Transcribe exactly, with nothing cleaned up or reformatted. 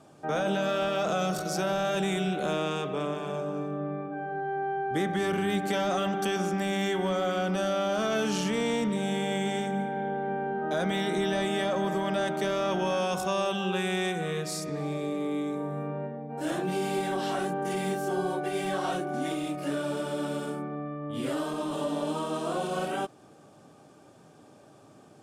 فلا أخزى للآباء ببرك أنقذني ونجني أمل إلي أذنك وخلصني فمي يحدث بعدلك يا